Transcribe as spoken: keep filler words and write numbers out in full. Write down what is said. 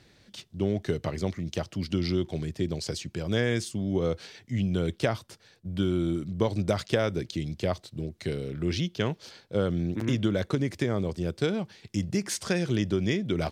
Donc, euh, par exemple, une cartouche de jeu qu'on mettait dans sa Super N E S ou euh, une carte de borne d'arcade, qui est une carte donc euh, logique, hein, euh, mmh. et de la connecter à un ordinateur et d'extraire les données, de la